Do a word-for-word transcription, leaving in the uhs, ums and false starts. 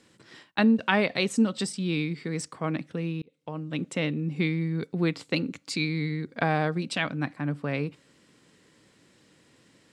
And I, it's not just you who is chronically on LinkedIn who would think to uh, reach out in that kind of way.